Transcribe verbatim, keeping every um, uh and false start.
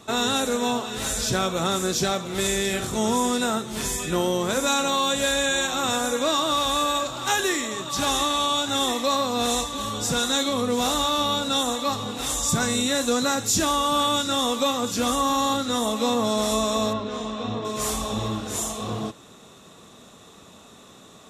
اروا شب همه شب میخونن نوحه برای اروا علی جان آقا سن قربان آقا سید ولد جان آقا جان آقا